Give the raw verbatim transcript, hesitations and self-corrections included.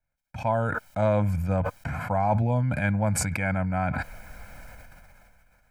part of the problem. And once again, I'm not